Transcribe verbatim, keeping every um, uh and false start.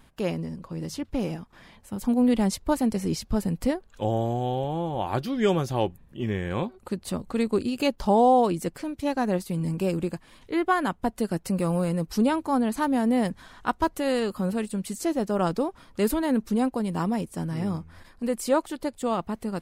개는 거의 다 실패해요. 그래서 성공률이 한 십 퍼센트에서 이십 퍼센트? 어, 아주 위험한 사업이네요. 그렇죠. 그리고 이게 더 이제 큰 피해가 될 수 있는 게 우리가 일반 아파트 같은 경우에는 분양권을 사면은 아파트 건설이 좀 지체되더라도 내 손에는 분양권이 남아 있잖아요. 음. 근데 지역주택조합 아파트 같은